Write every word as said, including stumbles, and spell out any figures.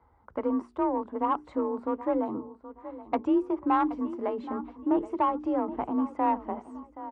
that installed without tools or drilling. Adhesive mount insulation makes it ideal for any surface.